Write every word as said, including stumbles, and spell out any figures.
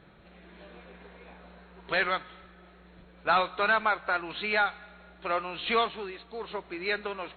Bueno, la doctora Marta Lucía pronunció su discurso pidiéndonos